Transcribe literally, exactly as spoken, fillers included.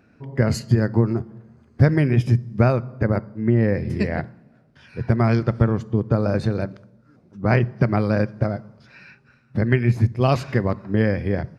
podcastia, kun feministit välttävät miehiä. Ja tämä ilta perustuu tällaiselle väittämälle, että feministit laskevat miehiä.